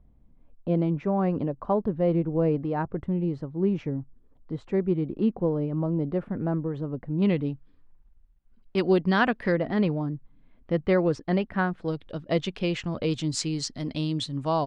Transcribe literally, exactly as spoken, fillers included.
in enjoying in a cultivated way the opportunities of leisure distributed equally among the different members of a community, it would not occur to anyone that there was any conflict of educational agencies and aims involved.